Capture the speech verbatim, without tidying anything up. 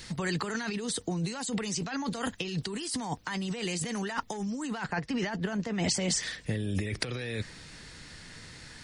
por el coronavirus hundió a su principal motor, el turismo, a niveles de nula o muy baja actividad durante meses. El director de